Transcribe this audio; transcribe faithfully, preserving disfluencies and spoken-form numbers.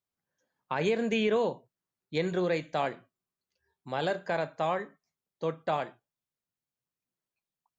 அயர்ந்தீரோ என்றுரைத்தாள். மலர்க்கரத்தாள் தொட்டாள்.